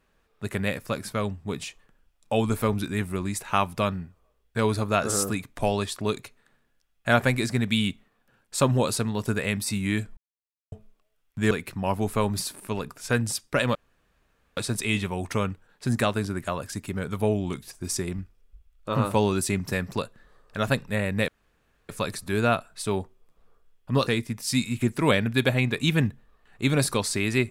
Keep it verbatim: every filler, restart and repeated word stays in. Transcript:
like a Netflix film, which all the films that they've released have done. They always have that uh-huh. sleek, polished look. And I think it's going to be somewhat similar to the M C U. They're like Marvel films for like since pretty much since Age of Ultron, since Guardians of the Galaxy came out, they've all looked the same uh-huh. and follow the same template. And I think uh, Netflix do that, so I'm not excited to see. You could throw anybody behind it, even even a Scorsese.